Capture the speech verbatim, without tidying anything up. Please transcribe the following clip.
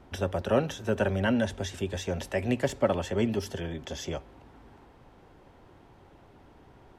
de patrons determinant especificacions tècniques per a la seva industrialització.